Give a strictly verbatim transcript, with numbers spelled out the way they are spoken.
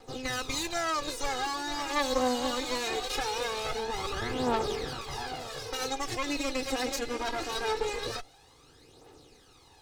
نبینم زهرای کروانم. معلومه خیلی دلتنگ شده برای حرمه.